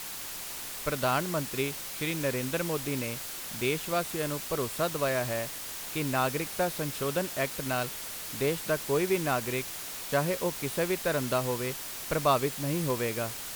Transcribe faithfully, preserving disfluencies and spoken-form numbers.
ਪ੍ਰਧਾਨ ਮੰਤਰੀ ਸ਼੍ਰੀ ਨਰੇਂਦਰ ਮੋਦੀ ਨੇ ਦੇਸ਼ਵਾਸੀਆਂ ਨੂੰ ਭਰੋਸਾ ਦਿਵਾਇਆ ਹੈ ਕਿ ਨਾਗਰਿਕਤਾ ਸੰਸ਼ੋਧਨ ਐਕਟ ਨਾਲ ਦੇਸ਼ ਦਾ ਕੋਈ ਵੀ ਨਾਗਰਿਕ, ਚਾਹੇ ਉਹ ਕਿਸੇ ਵੀ ਧਰਮ ਦਾ ਹੋਵੇ, ਪ੍ਰਭਾਵਿਤ ਨਹੀਂ ਹੋਵੇਗਾ।